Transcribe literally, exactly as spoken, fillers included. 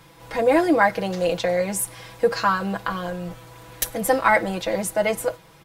primarily marketing majors who come, um, and some art majors, but it's